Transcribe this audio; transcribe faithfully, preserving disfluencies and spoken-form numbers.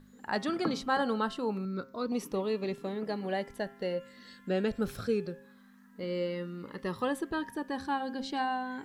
הג'ונגל נשמע לנו משהו מאוד מסתורי, ולפעמים גם אולי קצת באמת מפחיד. אתה יכול לספר קצת איך ההרגשה